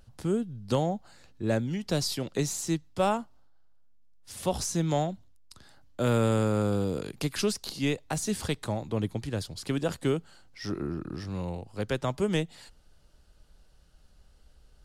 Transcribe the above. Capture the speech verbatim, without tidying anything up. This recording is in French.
peu dans la mutation. Et c'est pas forcément euh, quelque chose qui est assez fréquent dans les compilations. Ce qui veut dire que, je, je me répète un peu, mais